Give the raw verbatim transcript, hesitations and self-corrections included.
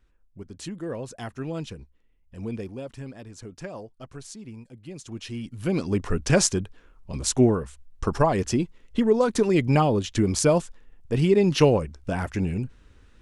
with the two girls after luncheon, and when they left him at his hotel, a proceeding against which he vehemently protested on the score of propriety, he reluctantly acknowledged to himself that he had enjoyed the afternoon.